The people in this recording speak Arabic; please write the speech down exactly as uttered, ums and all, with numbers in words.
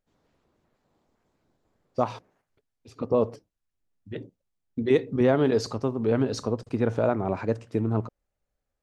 صح. اسقاطات. بي... بي... بيعمل اسقاطات بيعمل اسقاطات كتيره فعلا على حاجات كتير منها